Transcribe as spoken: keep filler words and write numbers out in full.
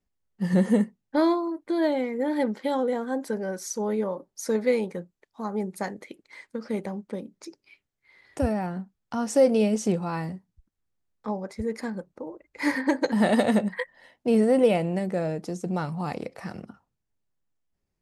哦，对，那很漂亮，它整个所有随便一个画面暂停都可以当背景。对啊，哦，所以你也喜欢？哦，我其实看很多诶。你是连那个就是漫画也看吗？